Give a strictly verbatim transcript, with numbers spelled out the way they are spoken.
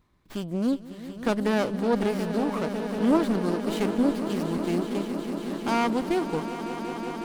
Те дни, когда бодрость духа можно было почерпнуть из бутылки, а бутылку